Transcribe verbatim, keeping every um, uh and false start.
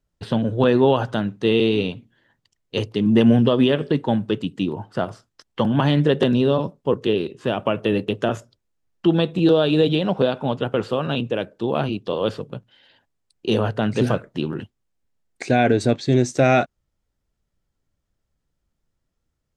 Es un juego bastante este, de mundo abierto y competitivo. O sea, son más entretenidos porque, o sea, aparte de que estás tú metido ahí de lleno, juegas con otras personas, interactúas y todo eso, pues. Y es bastante Cla- factible. claro, esa opción está